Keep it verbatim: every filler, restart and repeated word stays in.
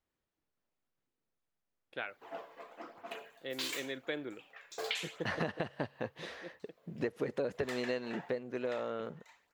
Claro. En en el péndulo. Después todos terminan en el péndulo